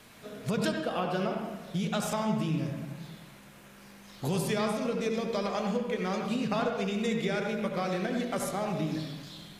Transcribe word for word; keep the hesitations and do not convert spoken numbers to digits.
वजद का आ जाना ये आसान दीन है। गौसे आज़म रज़ी अल्लाह तआला अन्हु के नाम की हर महीने ग्यारहवीं पका लेना ये आसान दीन है।